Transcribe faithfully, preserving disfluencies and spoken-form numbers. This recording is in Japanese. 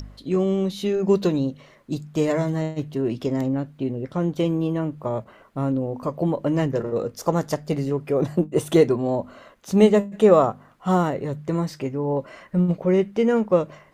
よん週ごとに行ってやらないといけないなっていうので、完全になんか、あの、囲ま、なんだろう、捕まっちゃってる状況なんですけれども、爪だけは、はい、やってますけど、でもこれってなんか、